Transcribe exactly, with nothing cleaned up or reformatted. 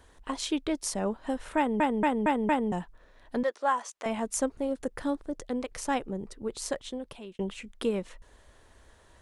As she did so, her friend, friend, friend, friend, friend, her, and at last they had something of the comfort and excitement which such an occasion should give.